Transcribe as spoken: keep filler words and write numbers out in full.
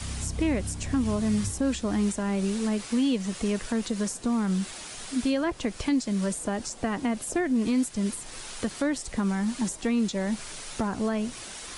Spirits trembled in the social anxiety like leaves at the approach of a storm. The electric tension was such that at certain instants, the first comer, a stranger, brought light.